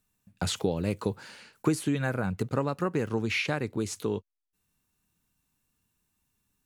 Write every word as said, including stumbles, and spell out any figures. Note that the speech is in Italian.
a scuola. Ecco, questo io narrante prova proprio a rovesciare questo